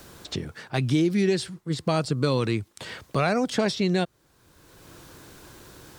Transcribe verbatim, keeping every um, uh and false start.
you. I gave you this responsibility, but I don't trust you enough.